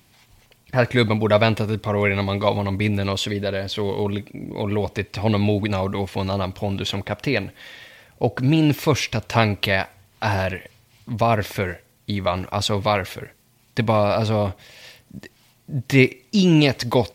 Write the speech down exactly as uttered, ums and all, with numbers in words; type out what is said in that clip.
här klubben borde ha väntat ett par år innan man gav honom binden och så vidare, så, och, och låtit honom mogna och då få en annan pondus som kapten. Och min första tanke är, varför, Ivan? Alltså varför? Det bara, alltså, det är inget gott